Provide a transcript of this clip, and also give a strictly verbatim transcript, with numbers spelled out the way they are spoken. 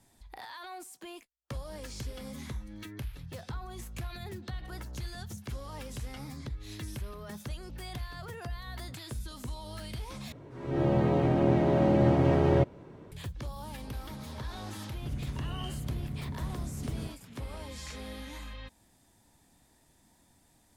I don't speak boy shit. You're always coming back, but your love's poison. So I think that I would rather just avoid it. Boy, no, I don't speak, I don't speak, I don't speak boy shit.